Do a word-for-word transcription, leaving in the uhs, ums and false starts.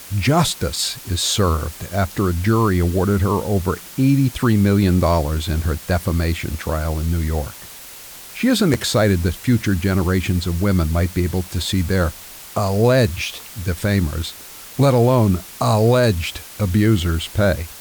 Justice is served after a jury awarded her over eighty-three million dollars in her defamation trial in New York. She isn't excited that future generations of women might be able to see their alleged defamers, let alone alleged abusers, pay.